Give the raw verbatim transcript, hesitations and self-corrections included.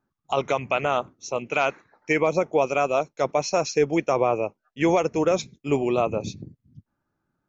El campanar, centrat, té base quadrada que passa a ser vuitavada i obertures lobulades.